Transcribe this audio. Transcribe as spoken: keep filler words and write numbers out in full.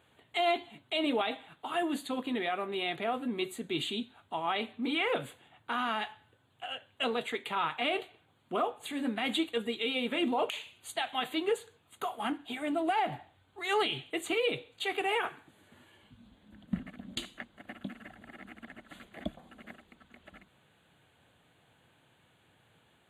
Eh, anyway, I was talking about on the amp hour the Mitsubishi i M E V uh, uh, electric car, and, well, through the magic of the E E V blog, snap my fingers, I've got one here in the lab. Really, it's here. Check it out.